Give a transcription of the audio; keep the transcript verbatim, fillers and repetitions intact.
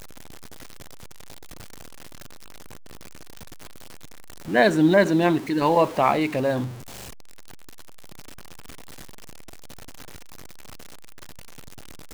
لازم لازم يعمل كده، هو بتاع اي كلام.